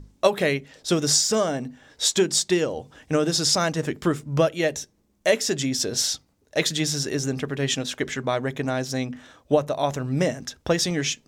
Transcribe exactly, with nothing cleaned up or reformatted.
okay, so the sun stood still. You know, this is scientific proof, but yet exegesis, exegesis is the interpretation of Scripture by recognizing what the author meant, placing your